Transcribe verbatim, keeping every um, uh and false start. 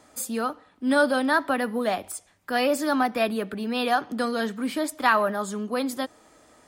no dona per a bolets, que és la matèria primera d'on les bruixes trauen els ungüents de...